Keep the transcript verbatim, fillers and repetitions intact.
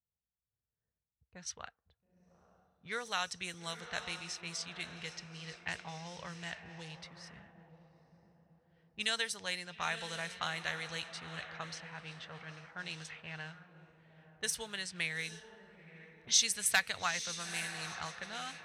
Guess what? You're allowed to be in love with that baby's face you didn't get to meet it at all or met way too soon. You know, there's a lady in the Bible that I find I relate to when it comes to having children, and her name is Hannah. This woman is married. She's the second wife of a man named Elkanah,